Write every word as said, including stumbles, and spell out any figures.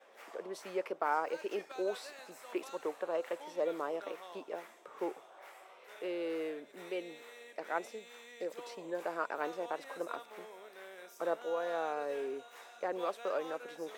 Og det vil sige, at jeg kan bare, jeg kan ikke bruge de fleste produkter, der er ikke rigtig særlig meget, jeg reagerer på. Øh, men renserutiner, der har renser jeg faktisk kun om aftenen. Og der bruger jeg, øh, jeg har nu også fået øjnene op på sådan nogle